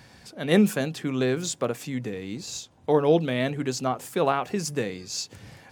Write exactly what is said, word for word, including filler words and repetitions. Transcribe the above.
an infant who lives but a few days, or an old man who does not fill out his days.